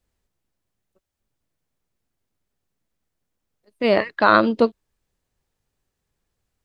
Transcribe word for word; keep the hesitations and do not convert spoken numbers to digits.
ऐसे यार काम तो